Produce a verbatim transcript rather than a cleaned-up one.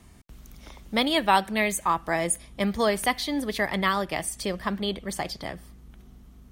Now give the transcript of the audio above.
Many of Wagner's operas employ sections which are analogous to accompanied recitative.